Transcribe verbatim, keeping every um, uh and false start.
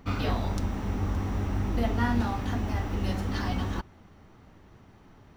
เดี๋ยวเดือนหน้าน้องทำงานเป็นเดือนสุดท้ายนะคะ